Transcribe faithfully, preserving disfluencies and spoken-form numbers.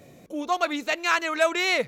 กูต้องไปพรีเซนต์งานเร็วๆดิ